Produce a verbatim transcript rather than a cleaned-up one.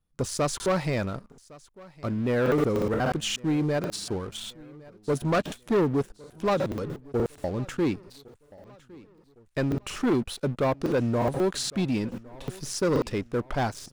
The Susquehanna, a narrow though rapid stream at its source, was much filled with floodwood or fallen trees, and the troops adopted a novel expedient to facilitate their passage.